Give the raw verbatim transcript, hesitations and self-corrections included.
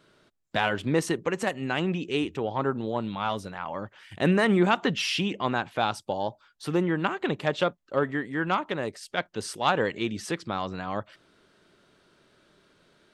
Batters miss it, but it's at ninety-eight to one oh one miles an hour. And then you have to cheat on that fastball. So then you're not going to catch up, or you're, you're not going to expect the slider at eighty-six miles an hour.